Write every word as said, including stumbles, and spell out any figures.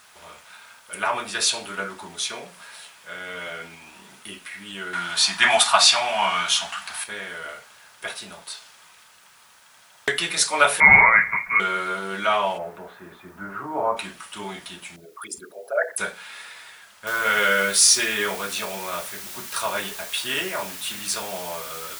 l'harmonisation de la locomotion. Euh, et puis euh, ces démonstrations euh, sont tout à fait euh, pertinentes. Qu'est-ce qu'on a fait euh, là en, dans ces, ces deux jours, hein, qui est plutôt qui est une prise de contact? euh, C'est, on va dire, on a fait beaucoup de travail à pied en utilisant euh,